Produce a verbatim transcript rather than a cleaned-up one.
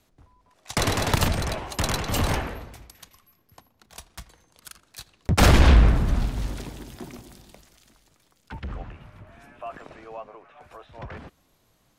Copy. Falcon three oh one route for personal ready.